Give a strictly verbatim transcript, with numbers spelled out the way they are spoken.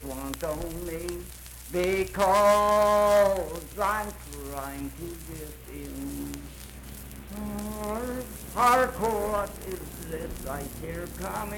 want only because I'm trying to get in. Our, our court is this, I hear coming.